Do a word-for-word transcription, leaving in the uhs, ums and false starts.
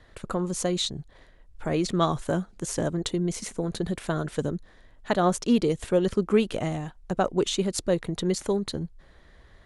for conversation, praised Martha, the servant whom Missus Thornton had found for them, had asked Edith for a little Greek air about which she had spoken to Miss Thornton.